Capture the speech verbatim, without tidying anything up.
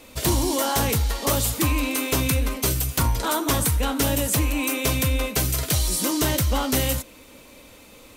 Tu ai o shpirt, ama s'ka mërzit, zumet pa me